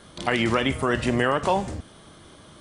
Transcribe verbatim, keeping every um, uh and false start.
Are you ready for a Jimiracle?